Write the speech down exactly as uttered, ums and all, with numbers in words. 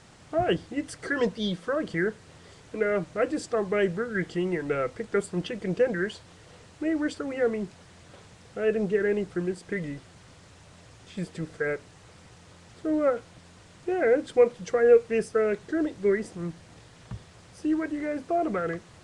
Hi, it's Kermit the Frog here, and uh, I just stopped by Burger King and uh, picked up some chicken tenders. They were so yummy. I didn't get any for Miss Piggy. She's too fat. So, uh, yeah, I just wanted to try out this uh, Kermit voice and see what you guys thought about it.